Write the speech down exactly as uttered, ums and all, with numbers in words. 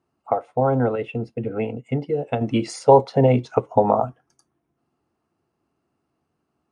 are foreign relations between India and the Sultanate of Oman.